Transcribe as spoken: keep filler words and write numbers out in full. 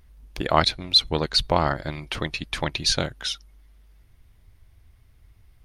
The items will expire in twenty twenty-six.